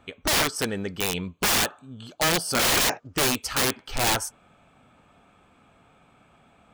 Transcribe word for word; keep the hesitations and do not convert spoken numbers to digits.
person in the game, but also they typecast